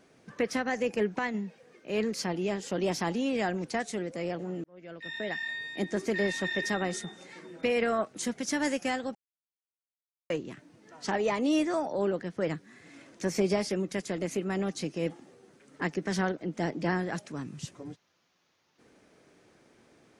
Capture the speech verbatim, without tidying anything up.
Sospechaba de que el pan, él salía, solía salir al muchacho, le traía algún bollo o lo que fuera. Entonces le sospechaba eso. Pero sospechaba de que algo ella. Se habían ido o lo que fuera. Entonces ya ese muchacho al decirme anoche que aquí pasaba, ya actuamos.